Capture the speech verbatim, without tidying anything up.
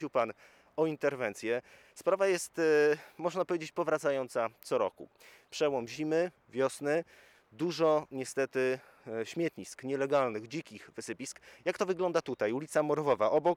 Pan o interwencję. Sprawa jest, można powiedzieć, powracająca co roku. Przełom zimy, wiosny, dużo niestety śmietnisk, nielegalnych, dzikich wysypisk. Jak to wygląda tutaj? Ulica Morwowa obok,